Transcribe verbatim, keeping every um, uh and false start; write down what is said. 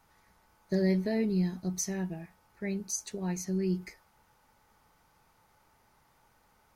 The "Livonia Observer" prints twice a week.